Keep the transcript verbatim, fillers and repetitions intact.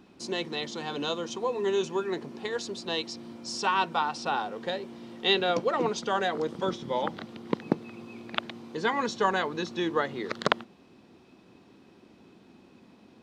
snake and they actually have another. So what we're going to do is we're going to compare some snakes side by side, okay? And uh, what I want to start out with first of all is I want to start out with this dude right here.